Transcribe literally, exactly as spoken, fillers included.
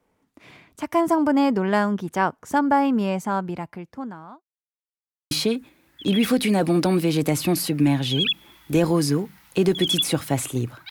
착한 성분의 놀라운 기적 썬바이미에서 미라클 토너. Il lui faut une abondante végétation submergée, des roseaux et de petites surfaces libres.